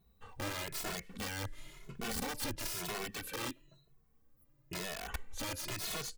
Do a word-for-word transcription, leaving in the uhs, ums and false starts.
Where it's like, there, there's lots of different ways to defeat. Yeah, so it's, it's just